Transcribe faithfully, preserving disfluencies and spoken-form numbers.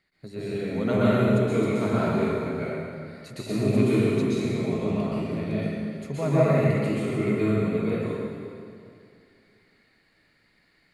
사실 워낙에 좀 성격이 강하고요. 그러니까 진짜 공부도 공부도 좀 재미가 너무 많기 때문에 초반에 초반에 기초를 기초를 배우는 배우는 건데도 건데도